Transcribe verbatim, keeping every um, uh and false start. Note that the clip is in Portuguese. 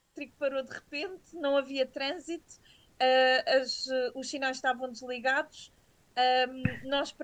elétrico parou de repente, não havia trânsito, uh, as, os sinais estavam desligados, um, nós